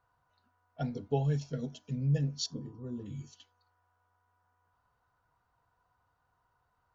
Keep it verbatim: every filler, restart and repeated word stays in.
And the boy felt immensely relieved.